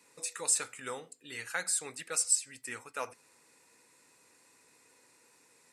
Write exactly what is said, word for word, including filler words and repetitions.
Anticorps circulant, les réactions d'hypersensibilité retardées